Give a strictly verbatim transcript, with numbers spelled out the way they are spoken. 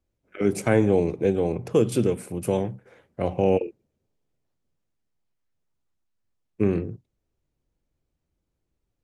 会穿一种那种特制的服装，然后嗯。